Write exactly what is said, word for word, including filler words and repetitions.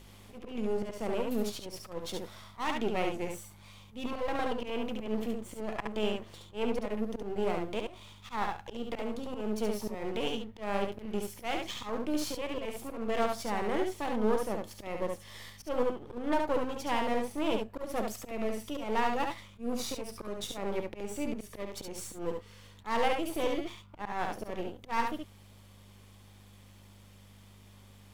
ఇప్పుడు యూజర్స్ అనేవి యూజ్ చేసుకోవచ్చు ఆ డివైజెస్. దీనివల్ల మనకి ఏంటి బెనిఫిట్స్ అంటే ఏం జరుగుతుంది అంటే ఈ ట్రంకింగ్ ఏం చేస్తుందంటే it it will describe how to share less number of channels for more subscribers. So ఉన్న కొన్ని ఛానల్స్ని ఎక్కువ సబ్స్క్రైబర్స్కి ఎలాగా యూజ్ చేసుకోవచ్చు అని చెప్పేసి డిస్క్రైబ్ చేస్తుంది. అలాగే సెల్ సారీ ట్రాఫిక్